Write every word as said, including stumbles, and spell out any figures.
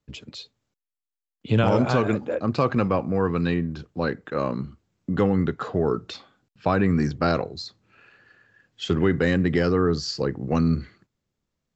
intentions. You know, well, I'm talking. I, I, I'm talking about more of a need, like um, going to court, fighting these battles. Should we band together as like one